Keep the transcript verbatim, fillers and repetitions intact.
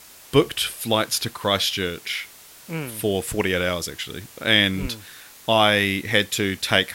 booked flights to Christchurch mm. for forty-eight hours, actually. And mm. I had to take